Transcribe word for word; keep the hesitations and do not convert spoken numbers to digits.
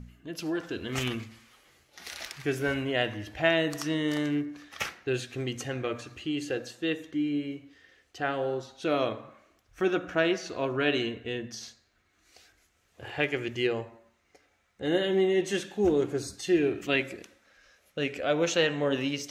It's worth it. I mean, because then you add these pads in. Those can be ten bucks a piece. That's fifty. Towels. So for the price already, it's a heck of a deal. And I mean, it's just cool because too, like, like I wish I had more of these